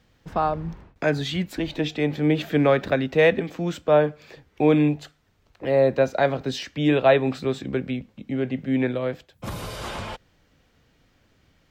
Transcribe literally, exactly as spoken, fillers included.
Farben. Also Schiedsrichter stehen für mich für Neutralität im Fußball und äh, dass einfach das Spiel reibungslos über die, über die Bühne läuft.